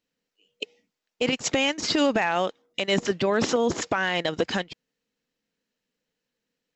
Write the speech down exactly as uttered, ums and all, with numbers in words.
It expands to about and is the dorsal spine of the country.